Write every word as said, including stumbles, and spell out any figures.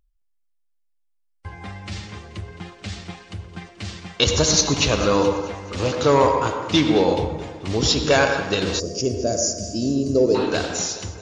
Estás escuchando Retroactivo, música de los ochentas y noventas.